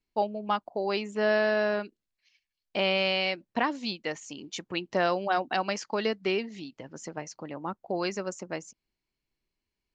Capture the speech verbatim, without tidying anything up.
como uma coisa é, para a vida, assim, tipo, então é, é uma escolha de vida. Você vai escolher uma coisa, você vai